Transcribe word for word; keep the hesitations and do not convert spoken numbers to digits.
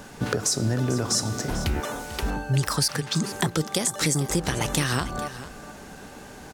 personnel de leur santé. Microscopie, un podcast présenté par la Cara.